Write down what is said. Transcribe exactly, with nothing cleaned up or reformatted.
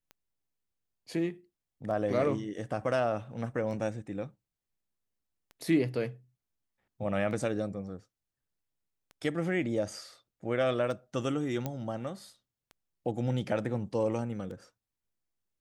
Sí, Dale, claro. ¿y estás para unas preguntas de ese estilo? Sí, estoy. Bueno, voy a empezar yo entonces. ¿Qué preferirías? ¿Poder hablar todos los idiomas humanos o comunicarte con todos los animales?